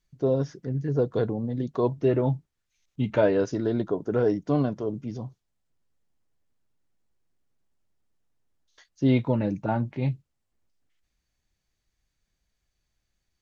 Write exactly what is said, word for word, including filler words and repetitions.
Entonces él se saca un helicóptero y cae así el helicóptero de Daytona en todo el piso. Sí, con el tanque.